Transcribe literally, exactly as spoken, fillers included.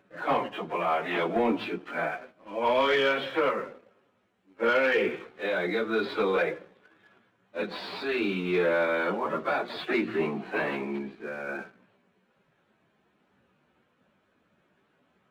Comfortable out here, won't you, Pat? Oh, yes, sir. Very. Yeah, give this a lick. Let's see, uh, what about sleeping things? Uh...